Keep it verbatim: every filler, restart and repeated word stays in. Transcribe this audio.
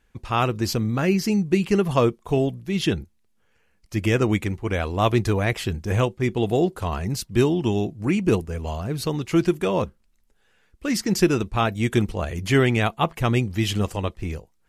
part of this amazing beacon of hope called Vision. Together we can put our love into action to help people of all kinds build or rebuild their lives on the truth of God. Please consider the part you can play during our upcoming Vision-a-thon appeal.